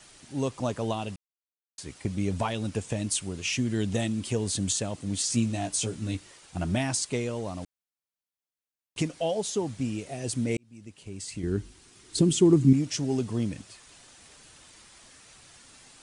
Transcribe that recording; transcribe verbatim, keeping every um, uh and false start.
look like a lot of. It could be a violent offense where the shooter then kills himself, and we've seen that certainly on a mass scale. On a can also be, as may be the case here, some sort of mutual agreement.